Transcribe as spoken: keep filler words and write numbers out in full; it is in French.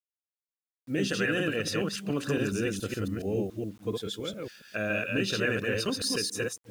Mais j'avais l'impression, je ne suis pas en train de dire que c'est un film wow ou quoi que ce soit, euh, mais j'avais l'impression que cette